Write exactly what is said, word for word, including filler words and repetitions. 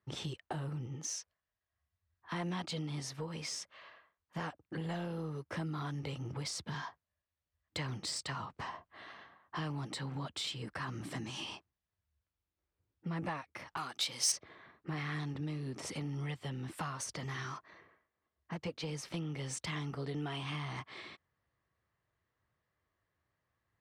he owns. I imagine his voice, that low, commanding whisper. Don't stop. I want to watch you come for me. My back arches. My hand moves in rhythm faster now. I picture his fingers tangled in my hair.